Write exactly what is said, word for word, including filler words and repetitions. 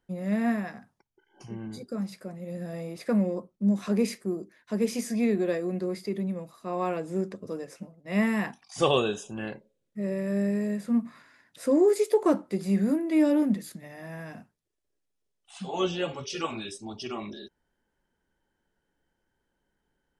ねえ。いちじうん。かんしか寝れない、しかも、もう激しく激しすぎるぐらい運動しているにもかかわらずってことですもんね。そうですね。へえ、その、掃除とかって自分でやるんですね。掃除はもちろんです。もちろんです。